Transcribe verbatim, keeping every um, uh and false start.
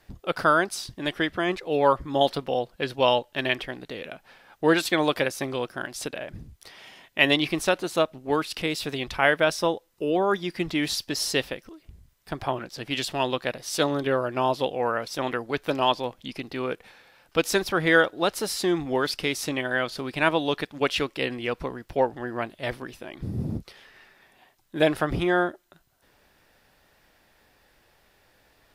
occurrence in the creep range or multiple as well and enter in the data. We're just going to look at a single occurrence today. And then you can set this up worst case for the entire vessel, or you can do specifically components. So if you just want to look at a cylinder or a nozzle or a cylinder with the nozzle, you can do it. But since we're here, let's assume worst case scenario so we can have a look at what you'll get in the output report when we run everything. Then from here,